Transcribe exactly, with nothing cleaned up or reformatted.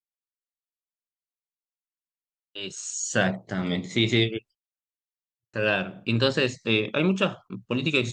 Exactamente, sí, sí, claro. Entonces, eh, hay muchas políticas